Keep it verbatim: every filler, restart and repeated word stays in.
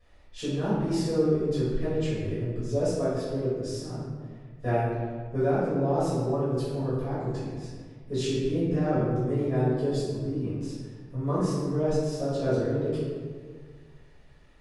should not be so interpenetrated and possessed by the Spirit of the Son, that, without the loss of one of its former faculties, it should be endowed with many added gifts of obedience, amongst the rest such as are indicated.